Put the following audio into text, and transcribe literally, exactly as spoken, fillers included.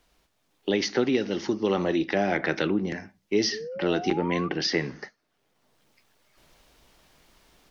La història del futbol americà a Catalunya és relativament recent.